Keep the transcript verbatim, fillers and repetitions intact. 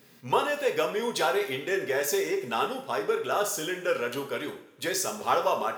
મને તે ગમ્યું જ્યારે ઇન્ડેન ગેસે એક નાનું ફાઇબર ગ્લાસ સિલિન્ડર રજૂ કર્યું જે સંભાળવા માટે